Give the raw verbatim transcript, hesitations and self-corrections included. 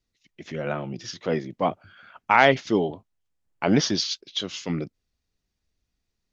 if you allow me. This is crazy, but I feel, and this is just from the